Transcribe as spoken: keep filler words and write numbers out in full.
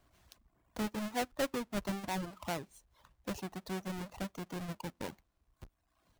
Doedd yn heb gyfrifod am Ran chwaith, felly dydw i ddim yn credu dim o gwbl.